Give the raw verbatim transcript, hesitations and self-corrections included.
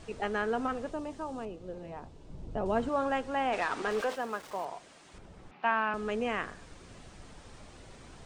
ติดอันนั้นแล้วมันก็จะไม่เข้ามาอีกเลยอะแต่ว่าช่วงแรกๆอะมันก็จะมาเกาะตามไหมเนี่ย